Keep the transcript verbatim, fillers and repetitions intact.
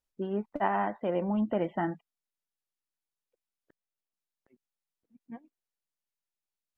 Sí, está, se ve muy interesante. Ujú.